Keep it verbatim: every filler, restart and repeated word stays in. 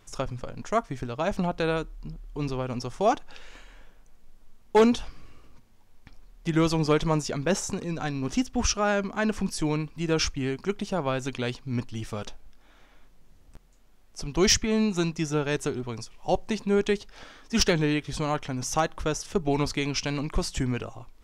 Reifen für einen Truck, wie viele Reifen hat der da und so weiter und so fort. Und die Lösung sollte man sich am besten in ein Notizbuch schreiben, eine Funktion, die das Spiel glücklicherweise gleich mitliefert. Zum Durchspielen sind diese Rätsel übrigens überhaupt nicht nötig, sie stellen lediglich so eine Art kleine Sidequest für Bonusgegenstände und Kostüme dar.